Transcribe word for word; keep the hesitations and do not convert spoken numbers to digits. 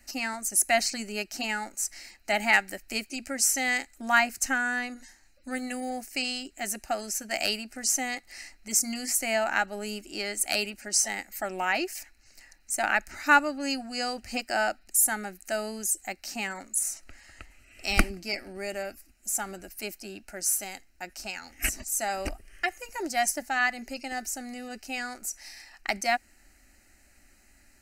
accounts, especially the accounts that have the fifty percent lifetime renewal fee as opposed to the eighty percent. This new sale, I believe, is eighty percent for life. So I probably will pick up some of those accounts and get rid of some of the fifty percent accounts. So I think I'm justified in picking up some new accounts. I definitely